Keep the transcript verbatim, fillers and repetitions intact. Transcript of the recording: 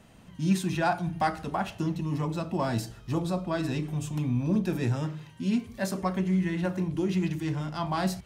E isso já impacta bastante nos jogos atuais. Jogos atuais aí consumem muita V RAM e essa placa de vídeo aí já tem dois gigas de V RAM a mais